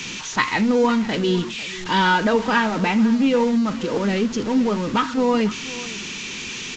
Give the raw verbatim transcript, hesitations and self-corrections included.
sản luôn. Tại vì à, đâu có ai mà bán bún riêu mà kiểu đấy, chỉ có người ngoài Bắc thôi.